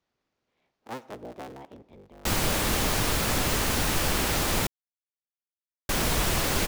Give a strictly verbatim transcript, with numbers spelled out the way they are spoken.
What's the weather like in Andover?